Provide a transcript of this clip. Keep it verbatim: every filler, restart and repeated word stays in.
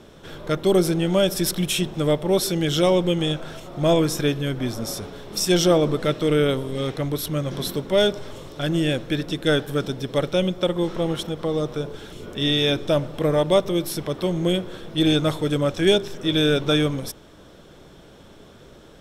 который занимается исключительно вопросами, жалобами малого и среднего бизнеса. Все жалобы, которые к омбудсмену поступают, они перетекают в этот департамент торгово-промышленной палаты, и там прорабатываются, потом мы или находим ответ, или даем